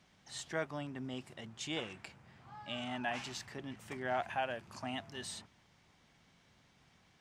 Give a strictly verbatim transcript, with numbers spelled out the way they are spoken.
struggling to make a jig, and I just couldn't figure out how to clamp this